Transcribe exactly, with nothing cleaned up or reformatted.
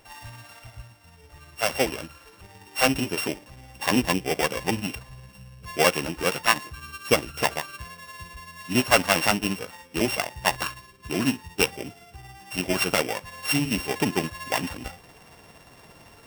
在后园，山中的树蓬蓬勃勃的蓊郁着，我只能隔着帐子向里眺望。一串串山钉子由小到大，由绿变红，几乎是在我心意所动中完成的。